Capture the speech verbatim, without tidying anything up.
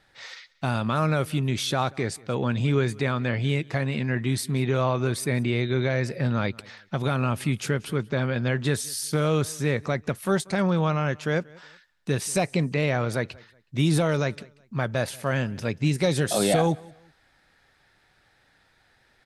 Um, I don't know if you knew Shawkus, but when he was down there, he kind of introduced me to all those San Diego guys. And like, I've gone on a few trips with them and they're just so sick. Like the first time we went on a trip, the second day I was like, these are like my best friends. Like these guys are oh, yeah. so